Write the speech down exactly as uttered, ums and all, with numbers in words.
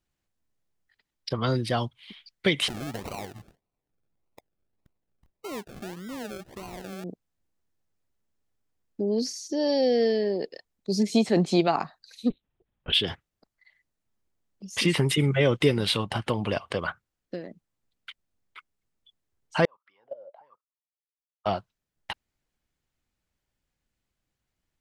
怎么样叫被体育的高？被体育的高物，不是不是吸尘机吧？不是，不是吸尘机没有电的时候它动不了，对吧？对，它有别的，它有呃，